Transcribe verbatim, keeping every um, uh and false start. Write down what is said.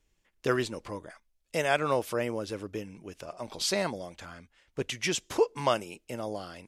there is no program. And I don't know if anyone's ever been with uh, Uncle Sam a long time, but to just put money in a line